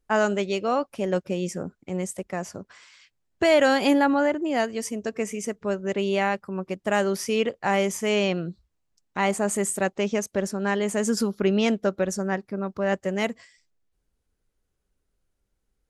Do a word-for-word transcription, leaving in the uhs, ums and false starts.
a donde llegó que lo que hizo en este caso. Pero en la modernidad yo siento que sí se podría como que traducir a ese, mm, a esas estrategias personales, a ese sufrimiento personal que uno pueda tener